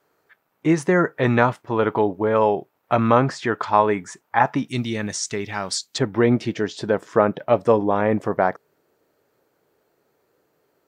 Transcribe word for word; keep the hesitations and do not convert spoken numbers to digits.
Is there enough political will amongst your colleagues at the Indiana State House to bring teachers to the front of the line for vaccines?